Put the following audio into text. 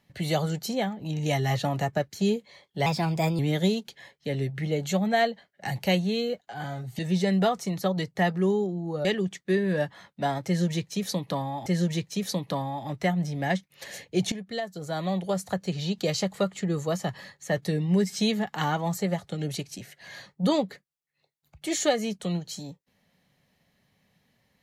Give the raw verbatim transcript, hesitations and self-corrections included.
plusieurs outils. Hein. Il y a l'agenda papier, l'agenda numérique, il y a le bullet journal, un cahier, un le vision board, c'est une sorte de tableau où, euh, où tu peux, euh, ben, tes objectifs sont en, tes objectifs sont en, en termes d'image et tu le places dans un endroit stratégique et à chaque fois que tu le vois, ça, ça te motive à avancer vers ton objectif. Donc, tu choisis ton outil.